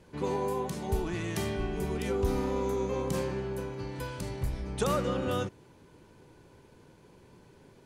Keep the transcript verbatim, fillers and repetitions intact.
como Él murió. Todo lo